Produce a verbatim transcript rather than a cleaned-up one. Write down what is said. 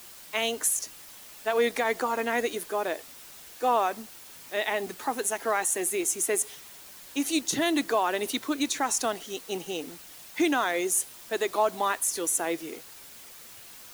angst, that we would go, God, I know that you've got it. God, and the prophet Zechariah says this, he says, if you turn to God and if you put your trust on in him, who knows but that God might still save you.